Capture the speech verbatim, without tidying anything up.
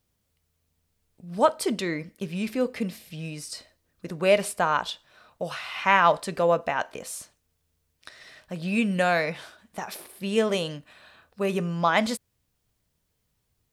What to do if you feel confused with where to start or how to go about this. Like, you know, that feeling where your mind just